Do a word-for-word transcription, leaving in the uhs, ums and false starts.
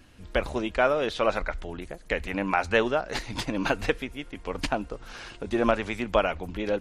perjudicado son las arcas públicas, que tienen más deuda, tienen más déficit y por tanto lo tienen más difícil para cumplir el